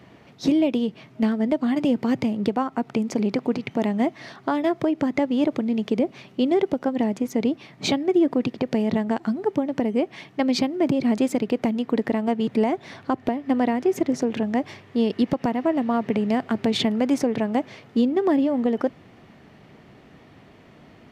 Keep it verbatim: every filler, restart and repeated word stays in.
இல்லடி நான் வந்து வானதியை பார்த்தேன், இங்கே வா அப்படின்னு சொல்லிட்டு கூட்டிகிட்டு போகிறாங்க. ஆனால் போய் பார்த்தா வேறு பொண்ணு நிற்கிது. இன்னொரு பக்கம் ராஜேஸ்வரி சண்மதியை கூட்டிக்கிட்டு போயிடுறாங்க. அங்கே போன பிறகு நம்ம சண்மதி ராஜேஸ்வரிக்கு தண்ணி கொடுக்குறாங்க வீட்டில். அப்போ நம்ம ராஜேஸ்வரி சொல்கிறாங்க, ஏ இப்போ பரவாயில்லம்மா அப்படின்னு. அப்போ சண்மதி சொல்கிறாங்க, இன்னும் மாதிரியும் உங்களுக்கு